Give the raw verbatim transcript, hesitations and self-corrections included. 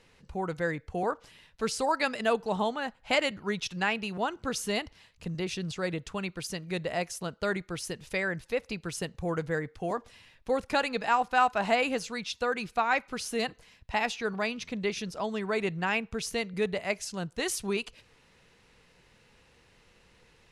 poor to very poor. For sorghum in Oklahoma, headed reached ninety-one percent. Conditions rated twenty percent good to excellent, thirty percent fair, and fifty percent poor to very poor. Fourth cutting of alfalfa hay has reached thirty-five percent. Pasture and range conditions only rated nine percent good to excellent this week.